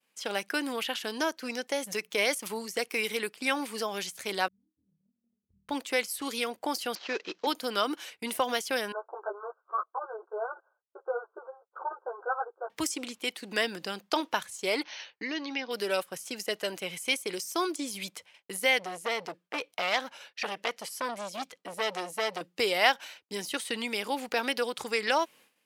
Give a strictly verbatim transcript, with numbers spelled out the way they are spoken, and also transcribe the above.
Sur la cône où on cherche un hôte ou une hôtesse de caisse, vous accueillerez le client, vous enregistrez la ponctuel, souriant, consciencieux et autonome, une formation et un accompagnement en interne. C'est un C D I trente-cinq heures avec la possibilité tout de même d'un temps partiel. Le numéro de l'offre, si vous êtes intéressé, c'est le cent dix-huit Z Z P R. Je répète, cent dix-huit Z Z P R. Bien sûr, ce numéro vous permet de retrouver l'offre